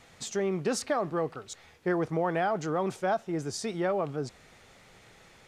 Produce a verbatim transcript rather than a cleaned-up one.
Stream Discount Brokers. Here with more now, Jerome Feth. He is the C E O of his